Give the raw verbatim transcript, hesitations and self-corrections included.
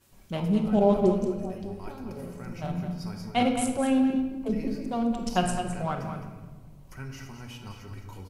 Then he pulled his and explained that he was going to test the formula. French fries should not be called